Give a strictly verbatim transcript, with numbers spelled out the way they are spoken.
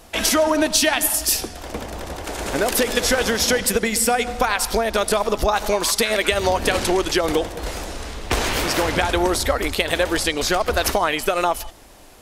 Nitro in the chest. And they'll take the treasure straight to the B site. Fast plant on top of the platform. Stan again locked out toward the jungle. He's going bad to worse. Guardian can't hit every single shot, but that's fine. He's done enough